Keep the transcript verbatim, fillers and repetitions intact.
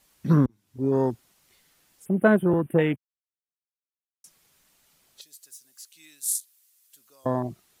we'll sometimes we'll take just as an excuse to go